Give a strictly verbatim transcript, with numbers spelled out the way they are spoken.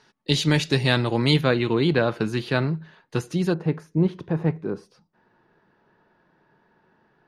Ich möchte Herrn Romeva i Rueda versichern, dass dieser Text nicht perfekt ist.